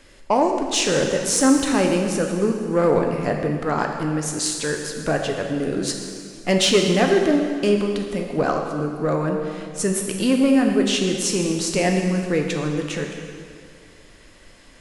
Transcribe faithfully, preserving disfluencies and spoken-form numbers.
all but sure that some tidings of Luke Rowan had been brought in Missus Sturt's budget of news, and she had never been able to think well of Luke Rowan since the evening on which she had seen him standing with Rachel in the church.